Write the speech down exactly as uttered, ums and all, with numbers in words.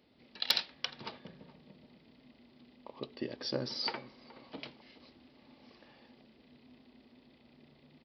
Clip the excess.